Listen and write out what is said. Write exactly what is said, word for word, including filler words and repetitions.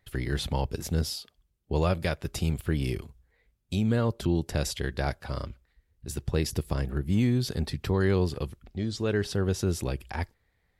for your small business? Well, I've got the team for you. email tool tester dot com is the place to find reviews and tutorials of newsletter services like Act.